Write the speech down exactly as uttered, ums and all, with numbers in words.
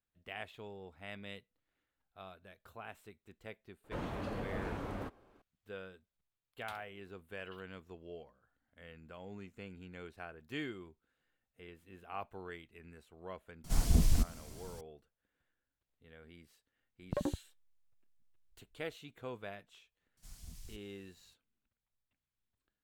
Dashiell Hammett, uh, that classic detective fiction where the guy is a veteran of the war, and the only thing he knows how to do is is operate in this rough and tough kind of world. You know, he's he's Takeshi Kovacs is